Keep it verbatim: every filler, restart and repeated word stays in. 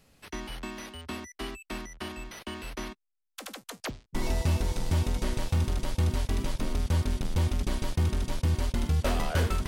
Five,